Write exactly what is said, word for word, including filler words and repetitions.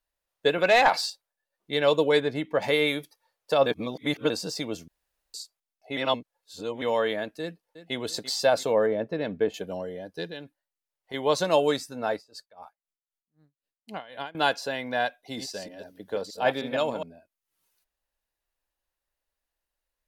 bit of an ass. You know, the way that he behaved to other businesses. He was he um, oriented. He was success oriented, ambition oriented, and he wasn't always the nicest guy. All right, I'm not saying that he's saying that because I didn't know him then.